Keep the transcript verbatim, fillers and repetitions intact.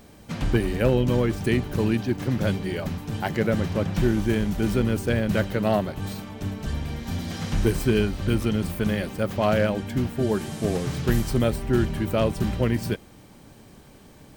The Illinois State Collegiate Compendium, academic lectures in business and economics. This is Business Finance F I L two forty for spring semester two thousand twenty-six.